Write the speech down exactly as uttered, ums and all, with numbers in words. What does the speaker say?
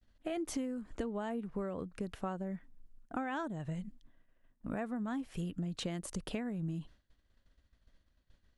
Into the wide world, good father, or out of it, wherever my feet may chance to carry me.